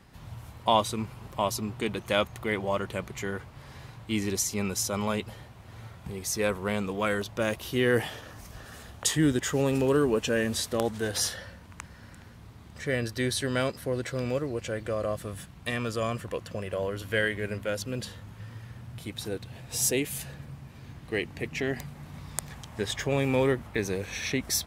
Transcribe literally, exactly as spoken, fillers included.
awesome, awesome, good at depth, great water temperature, easy to see in the sunlight. And you can see I've ran the wires back here to the trolling motor, which I installed this transducer mount for the trolling motor, which I got off of Amazon for about twenty dollars. Very good investment. Keeps it safe. Great picture. This trolling motor is a Shakes